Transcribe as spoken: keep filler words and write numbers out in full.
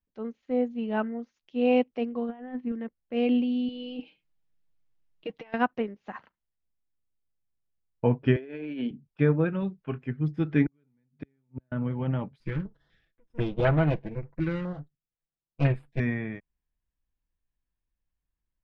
Entonces, digamos que tengo ganas de una peli que te haga pensar. Ok, qué bueno, porque justo tengo una muy buena opción. Se llama la película, este,